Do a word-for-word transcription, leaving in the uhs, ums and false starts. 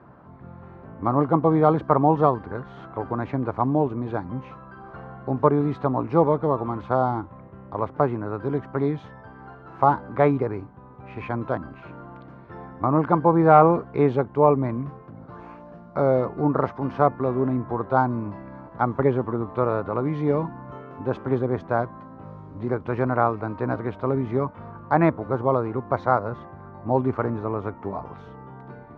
Manuel Campovidal és per molts altres, que el coneixem de fa molts més anys, un periodista molt jove que va començar a les pàgines de Telexpress fa gairebé seixanta anys. Manuel Campovidal és actualment eh, un responsable d'una important empresa productora de televisió, després d'haver estat director general d'Antena tres Televisió, en èpoques, val a dir-ho, passades, molt diferents de les actuals.